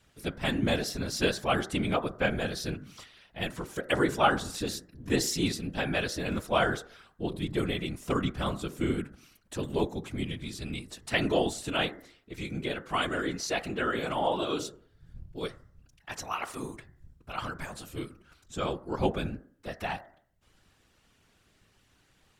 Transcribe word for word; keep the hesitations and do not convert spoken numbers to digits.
the Penn Medicine Assist. Flyers teaming up with Penn Medicine. And for, for every Flyers Assist this season, Penn Medicine and the Flyers will be donating thirty pounds of food to local communities in need. So ten goals tonight. If you can get a primary and secondary on all those, boy, that's a lot of food, about one hundred pounds of food. So we're hoping that that